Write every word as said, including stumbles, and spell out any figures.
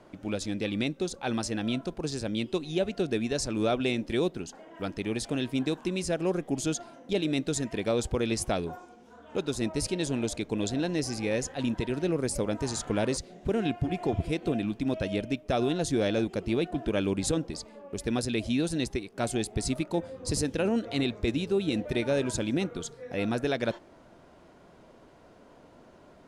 manipulación de alimentos, almacenamiento, procesamiento y hábitos de vida saludable, entre otros. Lo anterior es con el fin de optimizar los recursos y alimentos entregados por el Estado. Los docentes, quienes son los que conocen las necesidades al interior de los restaurantes escolares, fueron el público objeto en el último taller dictado en la Ciudadela Educativa y Cultural Horizontes. Los temas elegidos en este caso específico se centraron en el pedido y entrega de los alimentos, además de la gratuidad